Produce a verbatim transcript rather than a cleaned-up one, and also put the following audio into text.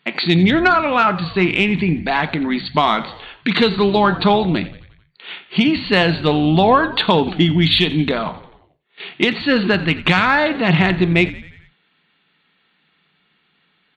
And you're not allowed to say anything back in response because the Lord told me. He says the Lord told me we shouldn't go. It says that the guy that had to make